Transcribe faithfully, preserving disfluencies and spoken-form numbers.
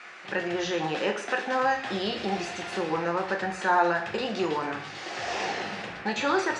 продвижению экспортного и инвестиционного потенциала региона. Началось